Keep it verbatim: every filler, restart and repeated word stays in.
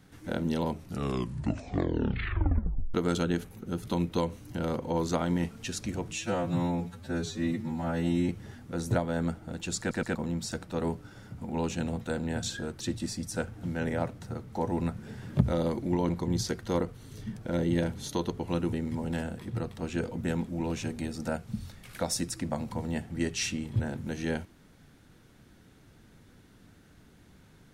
mělo v prvé řadě v tomto o zájmy českých občanů, kteří mají ve zdravém českém bankovním sektoru uloženo téměř tři tisíce miliard korun. Bankovní sektor je z tohoto pohledu mimo jiné i proto, že objem úložek je zde klasicky bankovně větší, než je